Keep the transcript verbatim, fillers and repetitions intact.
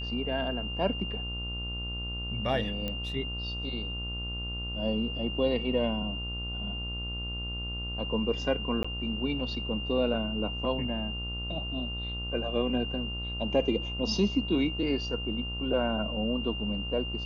es ir a, a la Antártica. Vaya, eh, sí. Sí, ahí, ahí puedes ir a, a, a conversar con los pingüinos y con toda la, la fauna, la fauna antártica. No sé si tuviste esa película o un documental que